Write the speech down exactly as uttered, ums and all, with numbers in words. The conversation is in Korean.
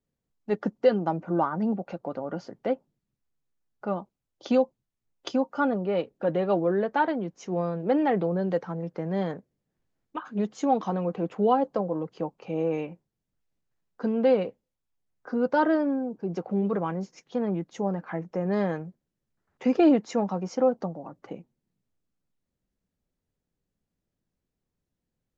근데 그때는 난 별로 안 행복했거든, 어렸을 때. 그 기억 기억하는 게, 그러니까 내가 원래 다른 유치원 맨날 노는 데 다닐 때는 막 유치원 가는 걸 되게 좋아했던 걸로 기억해. 근데 그 다른 그 이제 공부를 많이 시키는 유치원에 갈 때는 되게 유치원 가기 싫어했던 것 같아.